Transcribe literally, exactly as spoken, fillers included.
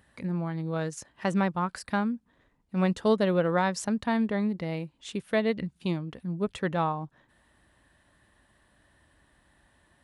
in the morning was, "Has my box come?" And when told that it would arrive sometime during the day, she fretted and fumed and whipped her doll